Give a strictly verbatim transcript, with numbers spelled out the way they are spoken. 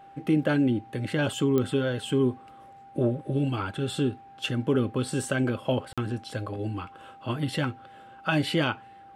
订单你等一下输入的时候输入五五码，就是全部的，不是三个后，上是整个五码。好，一项按下